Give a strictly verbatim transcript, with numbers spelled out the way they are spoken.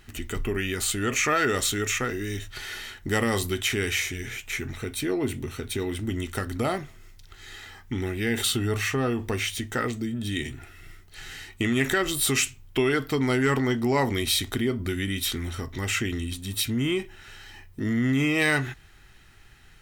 которые я совершаю, а совершаю я их гораздо чаще, чем хотелось бы. Хотелось бы никогда, но я их совершаю почти каждый день. И мне кажется, что это, наверное, главный секрет доверительных отношений с детьми. Не